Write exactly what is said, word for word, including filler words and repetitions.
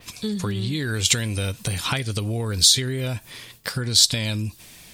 mm-hmm. for years during the, the height of the war in Syria, Kurdistan,